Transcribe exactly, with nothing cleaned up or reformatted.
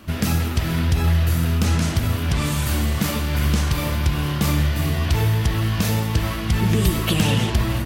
V Game.